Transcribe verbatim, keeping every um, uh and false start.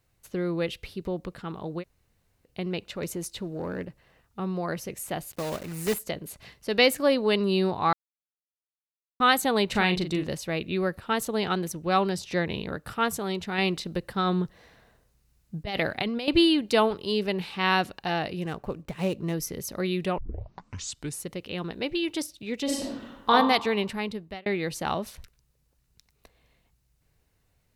through which people become aware and make choices toward a more successful existence. So basically, when you are constantly trying, trying to, to do, do this, right? You are constantly on this wellness journey. You're constantly trying to become better. And maybe you don't even have a, you know, quote, diagnosis, or you don't have a specific ailment. Maybe you just, you're just on that journey and trying to better yourself.